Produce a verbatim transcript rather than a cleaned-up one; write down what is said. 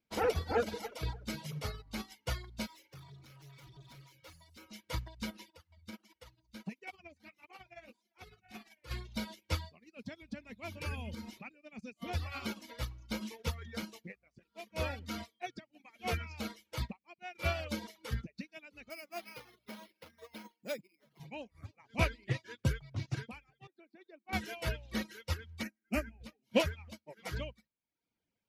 llaman los carnavales! Sonido Charlie ochenta y cuatro, Barrio de las Estrellas. Mientras el coco echa fumadora, papá perro, se chingan las mejores rolas. ¡Hey! ¡Vamos! ¡La poli! ¡Para mucho sigue el pago! ¡Vamos! ¡Hola! ¡Borracho!